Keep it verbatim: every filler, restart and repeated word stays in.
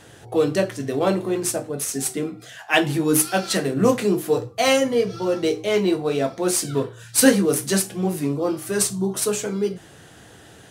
contact the OneCoin support system, and he was actually looking for anybody anywhere possible. So he was just moving on Facebook, social media.